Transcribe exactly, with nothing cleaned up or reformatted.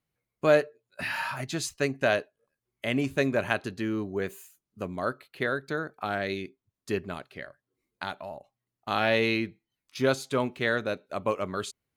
But I just think that anything that had to do with the Mark character, I did not care at all. I just don't care that about a mercenary